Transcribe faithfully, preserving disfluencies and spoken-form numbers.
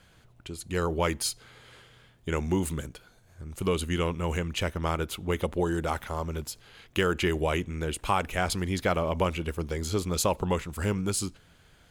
which is Garrett White's, you know, movement. And for those of you who don't know him, check him out. It's wake up warrior dot com, and it's Garrett J. White, and there's podcasts. I mean, he's got a, a bunch of different things. This isn't a self-promotion for him. This is